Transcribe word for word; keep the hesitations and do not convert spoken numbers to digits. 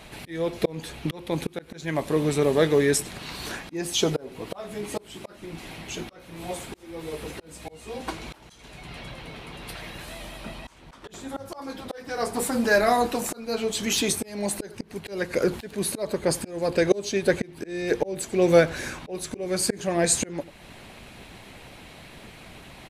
i odtąd, dotąd tutaj też nie ma progu zerowego, jest, jest siodełko, tak? Więc to przy takim, przy takim mostku wygląda to w ten sposób. Jeśli wracamy tutaj teraz do fendera, no to w fenderze oczywiście istnieje mostek typu, typu stratocasterowatego, czyli takie oldschoolowe, oldschoolowe synchronized trim